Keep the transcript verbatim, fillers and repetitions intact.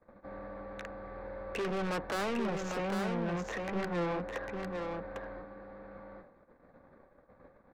Перемотай на семь минут вперед.